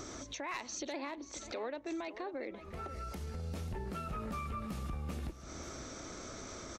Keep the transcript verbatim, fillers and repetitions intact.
It's trash that I had stored up in my cupboard.